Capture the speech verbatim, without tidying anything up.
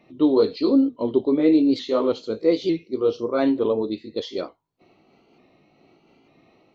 Dur adjunt el document inicial estratègic i l'esborrany de la modificació.